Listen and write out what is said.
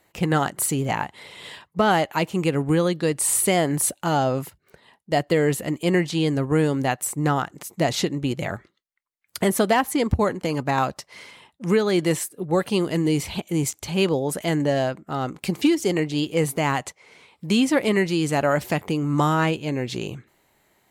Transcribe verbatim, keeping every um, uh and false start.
cannot see that. But I can get a really good sense of that there's an energy in the room that's not, that shouldn't be there. And so that's the important thing about really this working in these these tables and the um, confused energy is that these are energies that are affecting my energy.